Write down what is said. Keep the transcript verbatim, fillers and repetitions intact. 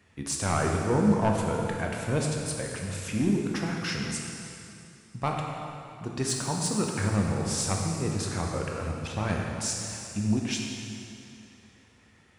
Its tide room offered at first inspection few attractions, but the disconsolate animals suddenly discovered an appliance in which